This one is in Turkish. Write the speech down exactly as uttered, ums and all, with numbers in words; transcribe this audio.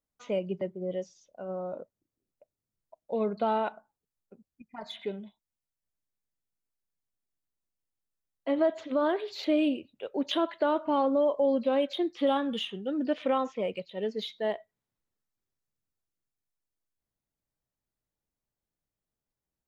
Asya'ya gidebiliriz. Ee, orada birkaç gün. Evet var şey uçak daha pahalı olacağı için tren düşündüm. Bir de Fransa'ya geçeriz. İşte